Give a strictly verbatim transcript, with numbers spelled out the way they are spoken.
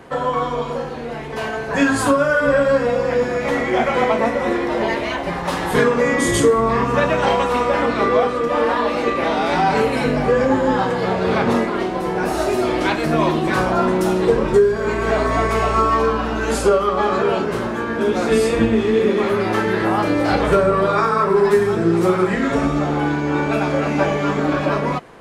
This way, feeling strong. That I really love you.